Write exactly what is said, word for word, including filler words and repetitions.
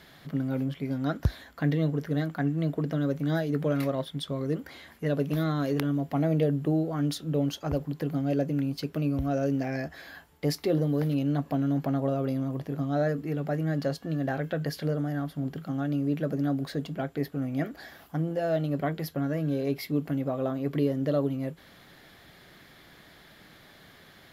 பண்ணுங்க அப்படின்னு சொல்லியிருக்காங்க. கண்டினியூ கொடுத்துக்கிறேன். கண்டினியூ கொடுத்தோன்னே பார்த்தீங்கன்னா இது போல் எனக்கு ஒரு ஆப்ஷன்ஸ் ஆகுது. இதில் பார்த்தீங்கன்னா இதில் நம்ம பண்ண வேண்டிய டூ அண்ட்ஸ் டோன்ட்ஸ் அதை கொடுத்துருக்காங்க. எல்லாத்தையும் நீங்கள் செக் பண்ணிக்கோங்க. அதாவது இந்த டெஸ்ட் எழுதும்போது நீங்கள் என்ன பண்ணணும் பண்ணக்கூடாது அப்படிங்கிற மாதிரி கொடுத்துருக்காங்க. அதாவது இதில் பார்த்தீங்கன்னா ஜஸ்ட் நீங்கள் டேரெக்டாக டெஸ்ட் எழுதுற மாதிரி ஆப்ஷன் கொடுத்துருக்காங்க. நீங்கள் வீட்டில் பார்த்தீங்கன்னா புக்ஸ் வச்சு ப்ராக்டிஸ் பண்ணுவீங்க. அந்த நீங்கள் ப்ராக்டிஸ் பண்ணாதான் இங்கே எக்ஸிக்யூட் பண்ணி பார்க்கலாம் எப்படி எந்த அளவுக்கு நீங்கள்